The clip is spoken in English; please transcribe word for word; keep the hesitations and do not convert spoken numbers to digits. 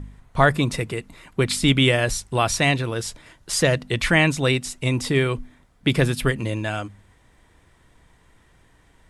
parking ticket, which C B S Los Angeles said it translates into, because it's written in um,